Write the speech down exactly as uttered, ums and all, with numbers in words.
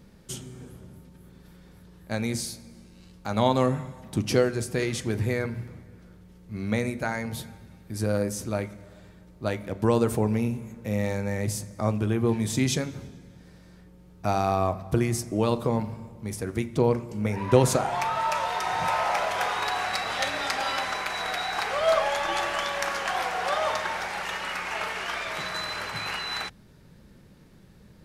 And it's an honor to share the stage with him many times. It's, a, it's like, like a brother for me, and he's an unbelievable musician. Uh, please welcome Mister Victor Mendoza.